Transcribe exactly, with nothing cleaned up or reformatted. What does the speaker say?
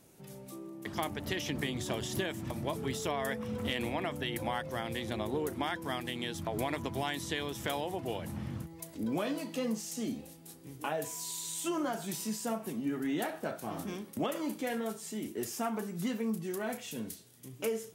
The competition being so stiff, what we saw in one of the mark roundings, and a Leeward mark rounding, is one of the blind sailors fell overboard. When you can see, as soon as you see something, you react upon. Mm-hmm. When you cannot see, is somebody giving directions. Mm-hmm. It's